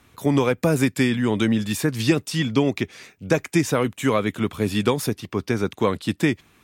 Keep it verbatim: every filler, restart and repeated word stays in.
Macron n'aurait pas été élu en deux mille dix-sept. Vient-il donc d'acter sa rupture avec le président ? Cette hypothèse a de quoi inquiéter.